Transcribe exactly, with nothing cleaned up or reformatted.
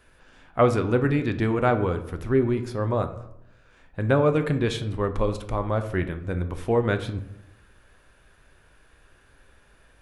I was at liberty to do what I would for three weeks or a month, and no other conditions were imposed upon my freedom than the before-mentioned